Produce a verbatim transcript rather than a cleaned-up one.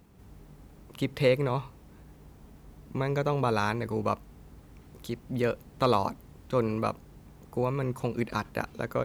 กิฟเทคเนาะมันก็ต้องบาลานซ์แต่กูแบบกิฟเยอะตลอดจนแบบกูว่ามันคงอึดอัดอะแล้วก็